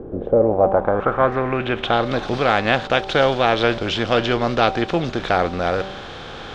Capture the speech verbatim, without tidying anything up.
Szarowa taka. Przechodzą ludzie w czarnych ubraniach, tak trzeba uważać. To już nie chodzi o mandaty i punkty karne, ale